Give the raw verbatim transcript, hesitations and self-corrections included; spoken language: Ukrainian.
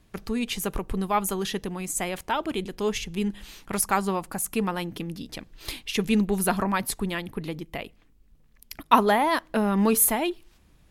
жартуючи, запропонував залишити Мойсея в таборі для того, щоб він розказував казки маленьким дітям, щоб він був за громадську няньку для дітей. Але е, Мойсей